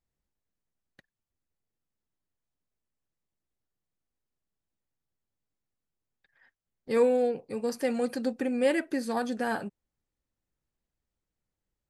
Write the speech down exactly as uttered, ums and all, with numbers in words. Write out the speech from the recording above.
Eu, eu gostei muito do primeiro episódio da